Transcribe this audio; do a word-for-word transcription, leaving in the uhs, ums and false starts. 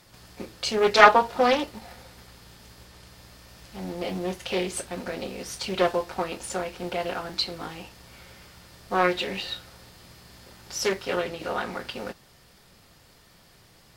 to a double point, and in this case I'm going to use two double points so I can get it onto my larger circular needle I'm working with.